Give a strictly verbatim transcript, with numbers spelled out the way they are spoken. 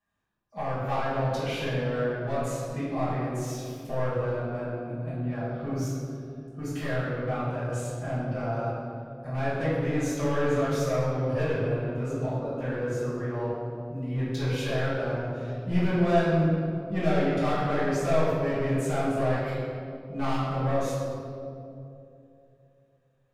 are vital to share and what's the audience for them, and and yeah, who's who's caring about this, and uh, and I think these stories are so hidden and invisible that there is a real need to share them, even when, you know, you talk about yourself, maybe it sounds like not the most